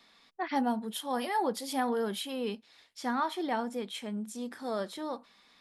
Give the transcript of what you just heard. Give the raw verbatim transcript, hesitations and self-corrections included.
那还蛮不错，因为我之前我有去想要去了解拳击课，就